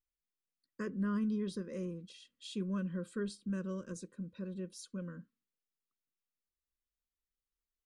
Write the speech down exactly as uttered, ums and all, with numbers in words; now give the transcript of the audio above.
At nine years of age, she won her first medal as a competitive swimmer.